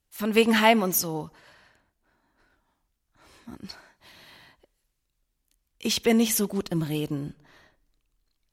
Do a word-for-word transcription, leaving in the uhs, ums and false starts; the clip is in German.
Von wegen Heim und so. Mann. Ich bin nicht so gut im Reden.